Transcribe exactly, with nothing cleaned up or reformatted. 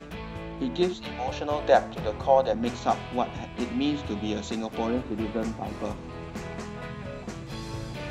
He gives emotional depth to the core that makes up what it means to be a Singaporean citizen by birth.